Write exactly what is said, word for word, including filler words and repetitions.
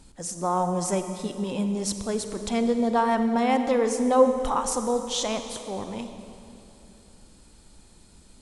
As long as they keep me in this place pretending that I am mad, there is no possible chance for me.